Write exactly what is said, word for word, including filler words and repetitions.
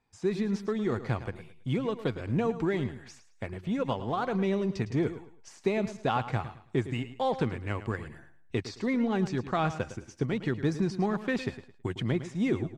Decisions for your company. You look for the no-brainers. And if you have a lot of mailing to do, Stamps dot com is the ultimate no-brainer. It streamlines your processes to make your business more efficient, which makes you